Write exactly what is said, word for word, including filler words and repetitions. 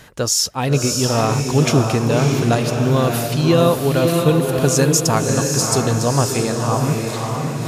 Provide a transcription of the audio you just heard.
dass einige ihrer Grundschulkinder vielleicht nur vier oder fünf Präsenztage noch bis zu den Sommerferien haben.